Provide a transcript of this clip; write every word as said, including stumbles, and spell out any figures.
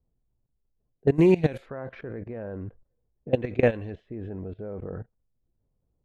The knee had fractured again, and again his season was over.